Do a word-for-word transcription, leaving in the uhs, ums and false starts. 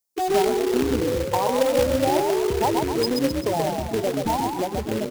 Audio radio, touch screen display, with a